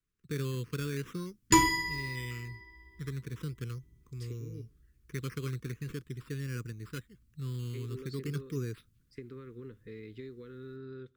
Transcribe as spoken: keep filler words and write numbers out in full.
Pero fuera de eso, eh, es bien interesante, ¿no? Como sí. ¿Qué pasa con la inteligencia artificial en el aprendizaje? No, sí, no sé qué opinas tú de eso. Sin duda alguna. Eh, yo igual